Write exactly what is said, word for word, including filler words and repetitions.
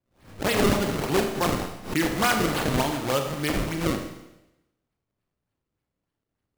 Hey, hello, this is Luke Burnham. Here's my news from Lone Love to Mississippi News.